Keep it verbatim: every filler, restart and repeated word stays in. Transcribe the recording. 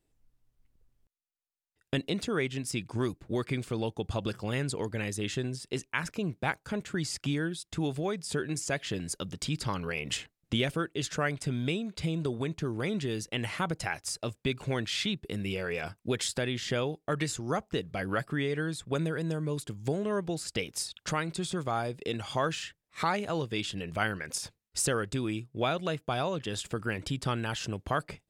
An interagency group working for local public lands organizations is asking backcountry skiers to avoid certain sections of the Teton Range. The effort is trying to maintain the winter ranges and habitats of bighorn sheep in the area, which studies show are disrupted by recreators when they're in their most vulnerable states, trying to survive in harsh, high-elevation environments. Sarah Dewey, wildlife biologist for Grand Teton National Park,